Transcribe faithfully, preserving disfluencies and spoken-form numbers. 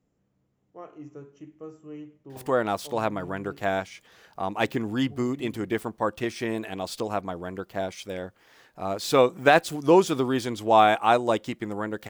Software and I'll still have my render cache. Um, I can reboot into a different partition and I'll still have my render cache there. Uh, so that's those are the reasons why I like keeping the render cache